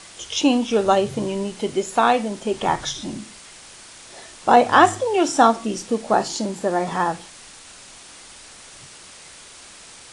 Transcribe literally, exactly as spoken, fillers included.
to change your life, and you need to decide and take action. By asking yourself these two questions that I have,